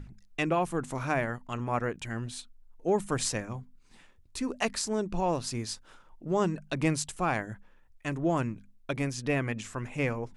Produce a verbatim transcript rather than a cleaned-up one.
and offered for hire on moderate terms, or for sale, two excellent policies, one against fire and one against damage from hail